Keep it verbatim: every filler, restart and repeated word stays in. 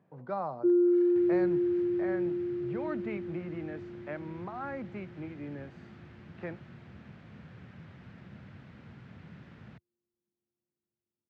of God. And, and your deep neediness and my deep neediness can